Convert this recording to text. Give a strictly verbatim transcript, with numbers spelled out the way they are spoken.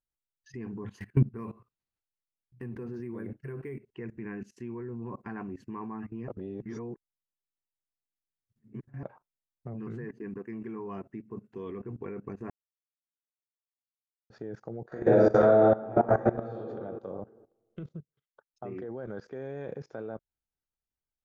cien por ciento. Entonces igual creo que, que al final sí volvemos a la misma magia, Amigos. pero no Ujú. sé, siento que engloba tipo todo lo que puede pasar. Sí, es como que esa magia soluciona todo. Aunque Sí, bueno, es que está la